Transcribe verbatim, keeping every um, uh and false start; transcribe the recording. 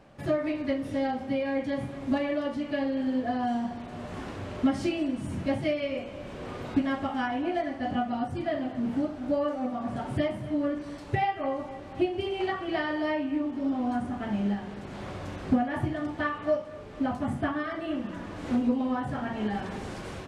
Serving themselves, they are just biological uh, machines. Kasi pinapakain nila, nagtatrabaho sila, nag-football or mga successful, pero hindi nila kilala yung gumawa sa kanila. Wala silang takot, lapastanganin ang gumawa sa kanila.